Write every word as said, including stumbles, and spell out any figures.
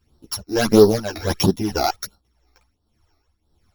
Lego wanted her to do that.